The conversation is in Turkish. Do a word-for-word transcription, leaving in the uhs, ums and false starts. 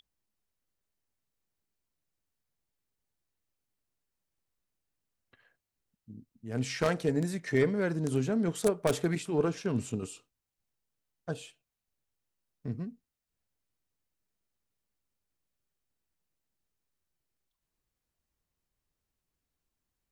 Yani şu an kendinizi köye mi verdiniz hocam yoksa başka bir işle uğraşıyor musunuz? Haş. Hı hı.